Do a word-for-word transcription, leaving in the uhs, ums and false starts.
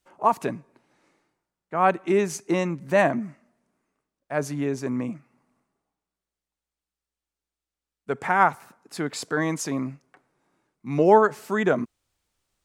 Often, God is in them as he is in me. The path to experiencing more freedom